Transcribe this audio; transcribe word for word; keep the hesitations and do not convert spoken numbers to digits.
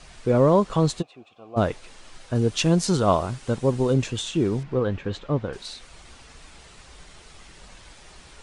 We are all constituted alike, and the chances are that what will interest you will interest others.